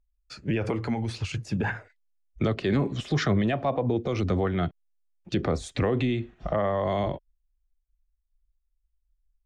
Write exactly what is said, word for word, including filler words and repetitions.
Я только могу слушать тебя. Окей, ну, слушай, у меня папа был тоже довольно, типа, строгий.